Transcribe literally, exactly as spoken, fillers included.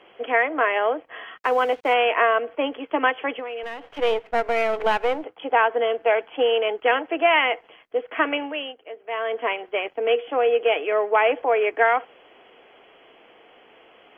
Karen Miles. I want to say um, thank you so much for joining us. Today is February eleventh, two thousand thirteen, and don't forget, this coming week is Valentine's Day, so make sure you get your wife or your girlfriend